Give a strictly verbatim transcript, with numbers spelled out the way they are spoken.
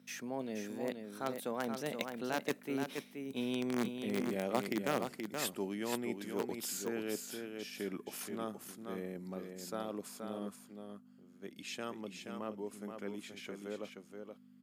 שמונה ואחר צהריים זה הקלטתי עם יערה קידר, היסטוריונית ואוצרת של אופנה ומרצה על אופנה ואישה מדהימה באופן כללי ששווה לה